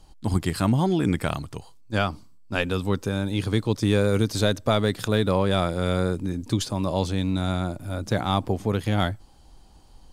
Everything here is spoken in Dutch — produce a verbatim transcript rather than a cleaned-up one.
nog een keer gaan behandelen in de Kamer, toch? Ja, nee, dat wordt uh, ingewikkeld. Die, uh, Rutte zei het een paar weken geleden al. Ja, uh, de toestanden als in uh, Ter Apel vorig jaar.